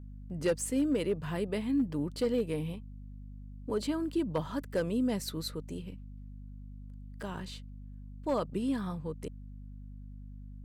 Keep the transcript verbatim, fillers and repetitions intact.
جب سے میرے بھائی بہن دور چلے گئے ہیں مجھے ان کی بہت کمی محسوس ہوتی ہے۔ کاش وہ اب بھی یہاں ہوتے۔